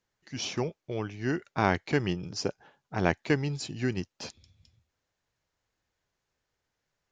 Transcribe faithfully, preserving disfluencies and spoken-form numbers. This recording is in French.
Les exécutions ont lieu à Cummins, à la Cummins Unit.